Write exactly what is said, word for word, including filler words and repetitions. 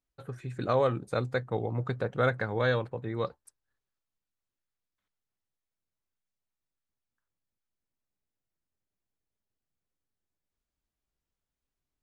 في في الأول سألتك هو ممكن تعتبرها كهواية ولا تضييع وقت؟